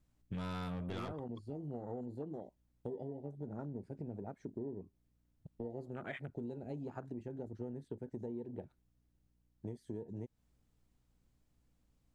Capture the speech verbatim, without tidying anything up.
ما لا بيلعب. هو مش ظلمه، هو مش ظلمه. هو هو غصب عنه، فاتي ما بيلعبش كوره. هو غصب عنه، احنا كلنا اي حد بيشجع برشلونه نفسه فاتي ده يرجع. نفسه ي...